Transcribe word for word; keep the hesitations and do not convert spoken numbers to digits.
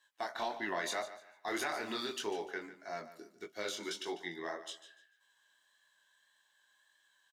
That can't be right. I, I was at another talk and uh, the, the person was talking about